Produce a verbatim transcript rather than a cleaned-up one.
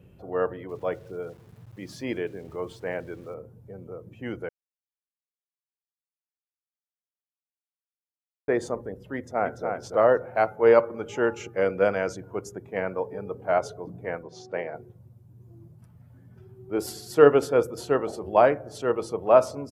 to wherever you would like to be seated and go stand in the in the pew there. Say something three times. Three times. Start halfway up in the church, and then as he puts the candle in the Paschal candle stand. This service has the service of light, the service of lessons,